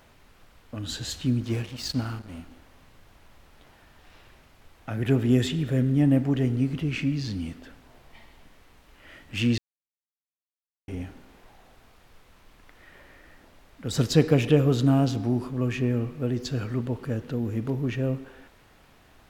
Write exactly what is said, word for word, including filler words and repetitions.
On se s tím dělí s námi. A kdo věří ve mě, nebude nikdy žíznit. Žíznit. Do srdce každého z nás Bůh vložil velice hluboké touhy. Bohužel